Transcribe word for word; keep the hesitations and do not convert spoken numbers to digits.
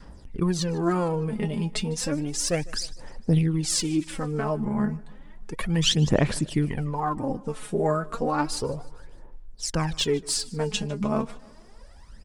It was in Rome in eighteen seventy-six that he received from Melbourne the commission to execute in marble the four colossal statutes mentioned above.